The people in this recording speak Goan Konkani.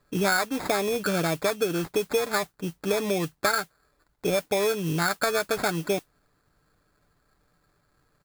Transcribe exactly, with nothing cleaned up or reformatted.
ह्या दिसांनी घराच्या दुरुस्तीचेर हात कितले मोडटा तें पळोवन नाका जाता सामकें.